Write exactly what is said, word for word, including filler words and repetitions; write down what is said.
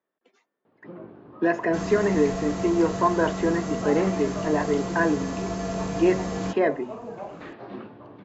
Las canciones del sencillo son versiones diferentes a las del álbum "Get Heavy".